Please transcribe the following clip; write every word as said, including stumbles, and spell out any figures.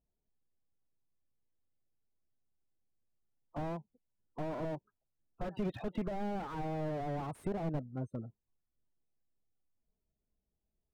اه اه اه فانت بتحطي بقى ع- عصير عنب مثلا.